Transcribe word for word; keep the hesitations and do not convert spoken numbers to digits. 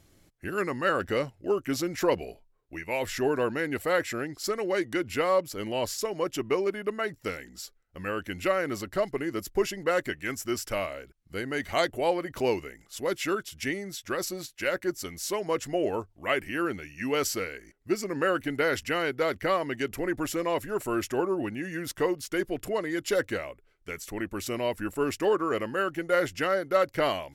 Here in America, work is in trouble. We've offshored our manufacturing, sent away good jobs, and lost so much ability to make things. American Giant is a company that's pushing back against this tide. They make high-quality clothing, sweatshirts, jeans, dresses, jackets, and so much more right here in the U S A. Visit American Giant dot com and get twenty percent off your first order when you use code staple twenty at checkout. That's twenty percent off your first order at American Giant dot com.